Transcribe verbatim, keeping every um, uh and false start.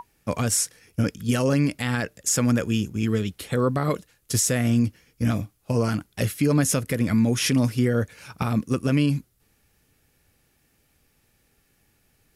know, us you know, yelling at someone that we, we really care about to saying, you know, hold on, I feel myself getting emotional here. Um, let, let me